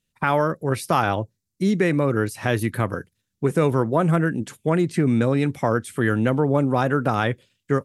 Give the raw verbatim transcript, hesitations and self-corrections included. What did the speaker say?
power, or style, eBay Motors has you covered. With over one hundred twenty-two million parts for your number one ride or die, you're